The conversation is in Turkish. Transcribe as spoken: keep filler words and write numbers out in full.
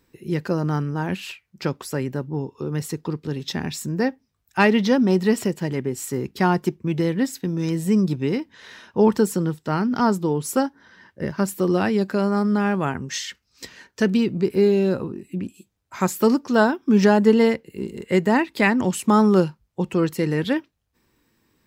yakalananlar çok sayıda bu meslek grupları içerisinde. Ayrıca medrese talebesi, katip, müderris ve müezzin gibi orta sınıftan az da olsa hastalığa yakalananlar varmış. Tabii e, hastalıkla mücadele ederken Osmanlı otoriteleri